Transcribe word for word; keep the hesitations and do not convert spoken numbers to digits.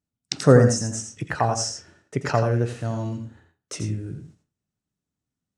For instance, it costs to color the film, to